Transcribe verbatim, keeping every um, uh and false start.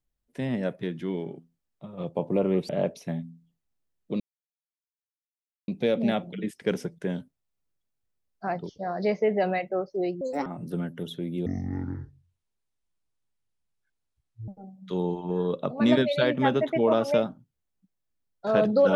हैं या फिर जो पॉपुलर वेब एप्स हैं उन उन पे अपने आप को हम्म। लिस्ट कर सकते हैं। तो अच्छा, जैसे जोमेटो स्विगी। हाँ, जोमेटो स्विगी। तो तो अपनी मतलब मेरे वेबसाइट में हिसाब तो से फिर तो थोड़ा सा हमें अ, खर्च दोनों